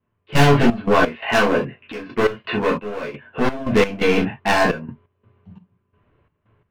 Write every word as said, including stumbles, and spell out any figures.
Calvin's wife, Helen, gives birth to a boy, whom they name Adam.